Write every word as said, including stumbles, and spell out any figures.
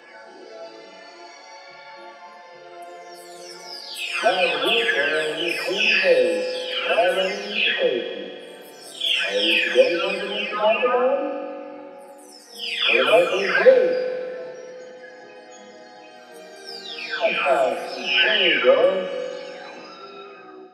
There you go.